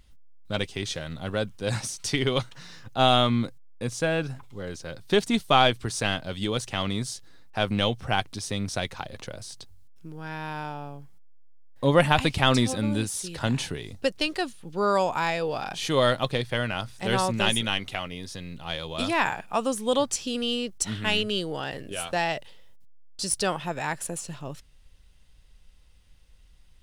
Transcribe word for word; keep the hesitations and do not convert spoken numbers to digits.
medication. I read this too. Um, it said, where is it? fifty-five percent of U S counties have no practicing psychiatrist. Wow. Over half the I counties totally in this country. That. But think of rural Iowa. Sure. Okay, fair enough. And There's ninety-nine those, counties in Iowa. Yeah. All those little teeny tiny mm-hmm. ones yeah. that just don't have access to health.